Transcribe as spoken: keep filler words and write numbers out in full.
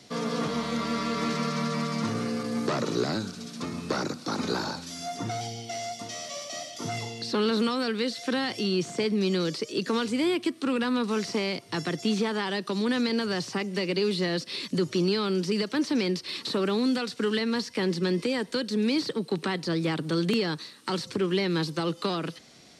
Parlar per parlar. Són les nou del vespre i set minuts. I com els deia, aquest programa vol ser, a partir ja d'ara, com una mena de sac de greuges, d'opinions i de pensaments sobre un dels problemes que ens manté a tots més ocupats al llarg del dia, els problemes del cor.